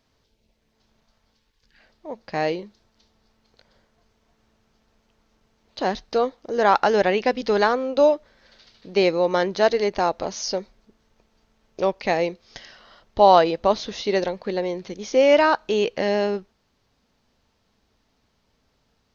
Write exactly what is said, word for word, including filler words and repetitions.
Ok, certo. Allora, allora, ricapitolando, devo mangiare le tapas. Ok. Poi posso uscire tranquillamente di sera e eh,